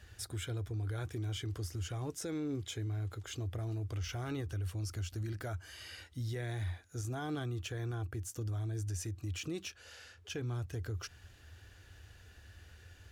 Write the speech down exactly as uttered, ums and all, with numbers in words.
skušala pomagati našim poslušalcem. Če imajo kakšno pravno vprašanje, telefonska številka je znana, nič ena petsto dvanajst deset nič nič. Če imate kakšno